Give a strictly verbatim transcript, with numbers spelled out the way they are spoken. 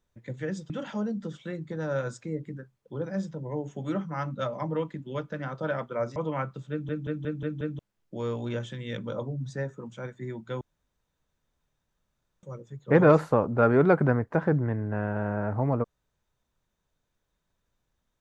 كان في عزت بيدور حوالين طفلين كده اذكياء كده، ولاد عزت ابو عوف، وبيروح مع عند عمرو واكد وواد تاني على طارق عبد العزيز، يقعدوا مع الطفلين دول دول دول دول دول و- وعشان يبقى ابوهم مسافر ومش عارف ايه والجو. على فكره ايه ده والله. اصلا؟ ده بيقول لك ده متاخد من آه، هوم